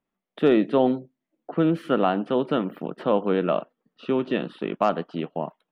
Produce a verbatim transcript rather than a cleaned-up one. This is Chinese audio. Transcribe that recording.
最终昆士兰州政府撤回了修建水坝的计划。